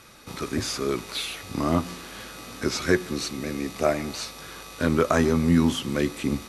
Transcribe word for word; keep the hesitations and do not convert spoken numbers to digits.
The research, no, has happened many times, and I am used making